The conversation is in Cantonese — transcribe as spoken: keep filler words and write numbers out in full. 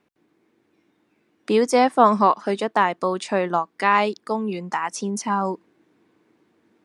表姐放學去左大埔翠樂街公園打韆鞦